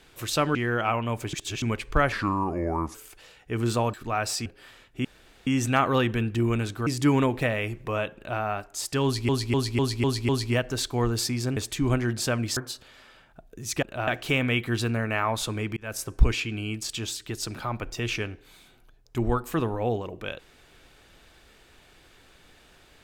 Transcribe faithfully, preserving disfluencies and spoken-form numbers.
For some year, I don't know if it's just too much pressure or if it was all last season. He he's not really been doing as great. He's doing okay, but uh, still has yet to score this season. Is two hundred seventy starts. He's got uh, Cam Akers in there now, so maybe that's the push he needs, just to get some competition to work for the role a little bit.